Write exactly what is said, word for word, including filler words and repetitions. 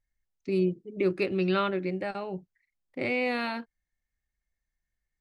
tùy điều kiện mình lo được đến đâu. Thế à,